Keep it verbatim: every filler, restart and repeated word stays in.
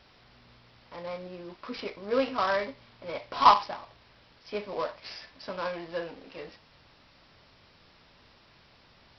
and then you push it really hard, and it pops out. See if it works. Sometimes it doesn't, because